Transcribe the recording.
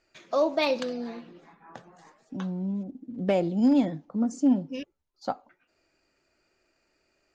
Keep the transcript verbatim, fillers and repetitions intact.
Ou Belinha. Hum, Belinha? Como assim? Hum. Só.